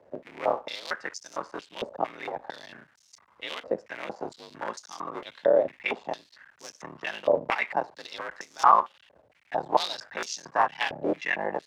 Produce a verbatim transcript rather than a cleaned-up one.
Well, aortic stenosis most commonly occur in aortic stenosis will most commonly occur in patients with congenital bicuspid aortic valve, as well as patients that have degenerative